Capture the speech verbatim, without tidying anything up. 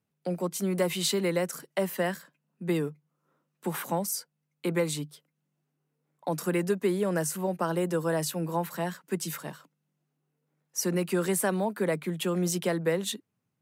On continue d'afficher les lettres F R, B E, pour France et Belgique. Entre les deux pays, on a souvent parlé de relations grand frère-petit frère. Ce n'est que récemment que la culture musicale belge